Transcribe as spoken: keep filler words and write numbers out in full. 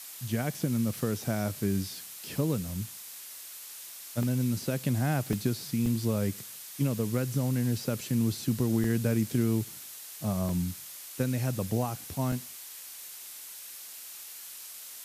Jackson in the first half is killing them. And then in the second half, it just seems like, you know, the red zone interception was super weird that he threw. Um, then they had the block punt.